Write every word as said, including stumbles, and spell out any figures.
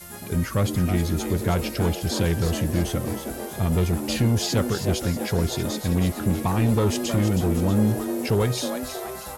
and trust in Jesus with God's choice to save those who do so. Um, those are two separate, distinct choices. And when you combine those two into one choice,